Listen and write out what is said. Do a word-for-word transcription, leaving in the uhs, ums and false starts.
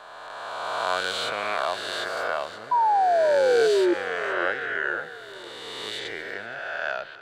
on this Sony Alpha six thousand. This camera right here was taken at